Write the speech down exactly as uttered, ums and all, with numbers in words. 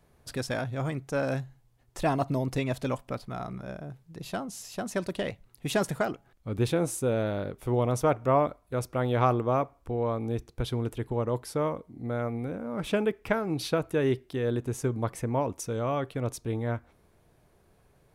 ska jag säga. Jag har inte tränat någonting efter loppet, men det känns, känns helt okej. Hur känns det själv? Ja, det känns eh, förvånansvärt bra. Jag sprang ju halva på nytt personligt rekord också. Men jag kände kanske att jag gick eh, lite submaximalt. Så jag har kunnat springa